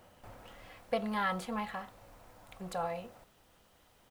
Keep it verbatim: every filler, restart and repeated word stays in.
เป็นงานใช่ไหมคะคุณจอย